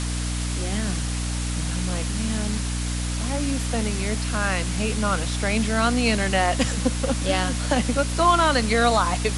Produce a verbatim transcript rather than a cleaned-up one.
Yeah. And I'm like, man, why are you spending your time hating on a stranger on the internet? Yeah. Like, what's going on in your life?